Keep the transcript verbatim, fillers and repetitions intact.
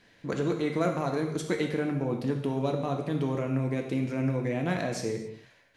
जब वो एक बार भागते हैं उसको एक रन बोलते हैं, जब दो बार भागते हैं दो रन हो गया, तीन रन हो गया, है ना, ऐसे।